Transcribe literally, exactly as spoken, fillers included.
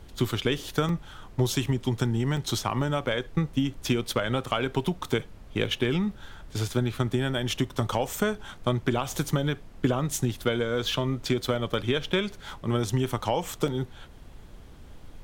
zu verschlechtern, muss ich mit Unternehmen zusammenarbeiten, die C O zwei neutrale Produkte herstellen. Das heißt, wenn ich von denen ein Stück dann kaufe, dann belastet es meine Bilanz nicht, weil er es schon C O zwei neutral herstellt, und wenn er es mir verkauft, dann